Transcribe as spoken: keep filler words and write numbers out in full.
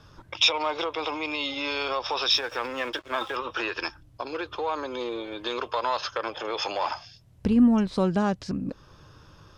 Cel mai greu pentru mine a fost aceea că mi-am pierdut prieteni. Am murit oameni din grupa noastră care nu trebuiau să moară. Primul soldat